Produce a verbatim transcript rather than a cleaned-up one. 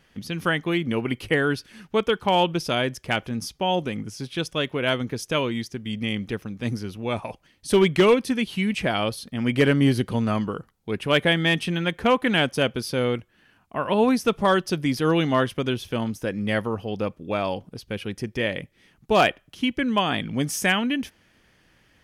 And frankly, nobody cares what they're called besides Captain Spaulding. This is just like what Abbott and Costello used to be named different things as well. So we go to the huge house and we get a musical number, which, like I mentioned in the Coconuts episode, are always the parts of these early Marx Brothers films that never hold up well, especially today. But keep in mind, when sound and